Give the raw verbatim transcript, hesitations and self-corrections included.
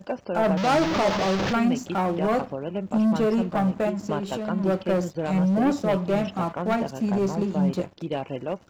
A bulk of our clients are worth injury compensation workers, and most of them are quite seriously injured.